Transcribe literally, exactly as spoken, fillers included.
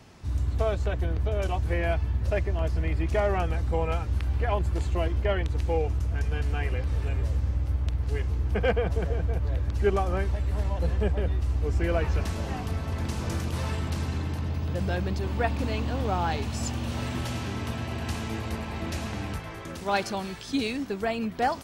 First, second and third up here, take it nice and easy, go around that corner, get onto the straight, go into fourth and then nail it and then win. Good luck, mate. Thank you very much. We'll see you later. The moment of reckoning arrives. Right on cue, the rain belts